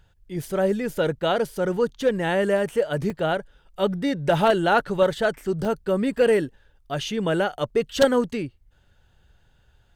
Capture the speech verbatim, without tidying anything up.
Israeli सरकार सर्वोच्च न्यायालयाचे अधिकार अगदी दहा लाख वर्षांतसुद्धा कमी करेल अशी मला अपेक्षा नव्हती.